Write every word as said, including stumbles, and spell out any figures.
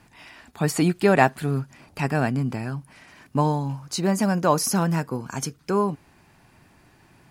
벌써 육 개월 앞으로 다가왔는데요. 뭐 주변 상황도 어수선하고 아직도